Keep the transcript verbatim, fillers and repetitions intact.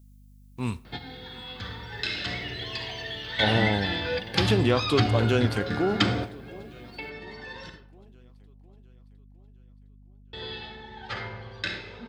음. 어, 펜션 예약도 완전히 됐고.